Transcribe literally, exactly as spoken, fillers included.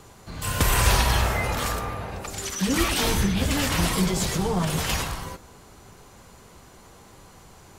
Blue team's inhibitor has been destroyed.